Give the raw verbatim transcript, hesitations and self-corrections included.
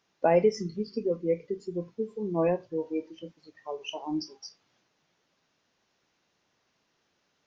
Beide sind wichtige Objekte zur Überprüfung neuer theoretischer physikalischer Ansätze.